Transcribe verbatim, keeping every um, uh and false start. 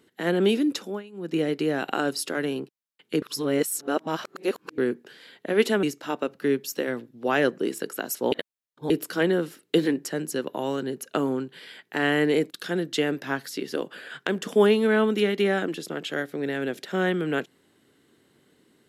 And I'm even toying with the idea of starting a group. Every time these pop-up groups, they're wildly successful. It's kind of an intensive all on its own, and it kind of jam-packs you. So I'm toying around with the idea. I'm just not sure if I'm going to have enough time. I'm not